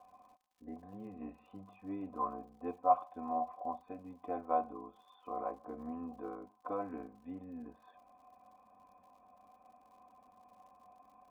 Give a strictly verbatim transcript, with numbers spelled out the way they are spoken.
L'église est située dans le département français du Calvados, sur la commune de Colleville.